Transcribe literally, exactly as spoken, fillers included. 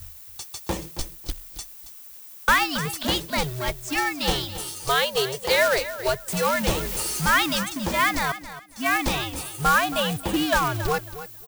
My name is Caitlin. What's your name? My name is Eric. What's your name? My name is Jana. What's your name? My name's Keon. What?